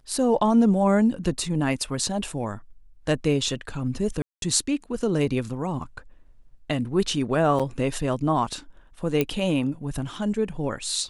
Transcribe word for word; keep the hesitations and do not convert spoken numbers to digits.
So on the morn the two knights were sent for, that they should come thither to speak with the Lady of the Rock. And wit ye well they failed not, for they came with an hundred horse.